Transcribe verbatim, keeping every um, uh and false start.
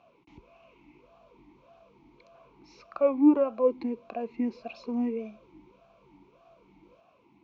с кого работает профессор соловей